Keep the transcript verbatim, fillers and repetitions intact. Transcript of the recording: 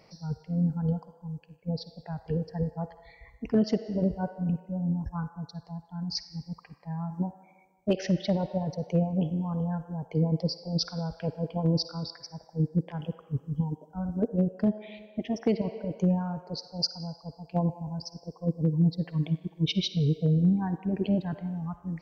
sebagai halnya kebangkit dia seperti terlibat ikut terlibat menipu unahan pencatatan sekitar kita mau exception आप आ जाते हैं मेहमान आप आते हैं डिस्टेंस का बात कहता है कि हम इसका उसके साथ कोई भी ताल्लुक नहीं है और वो एक एड्रेस की जॉब करती है और डिस्टेंस का बात करता है कि हम हमारे साथ कोई मुझे ढूंढने की कोशिश नहीं करेंगे अल्टीमेटली जाते हैं वहाँ पर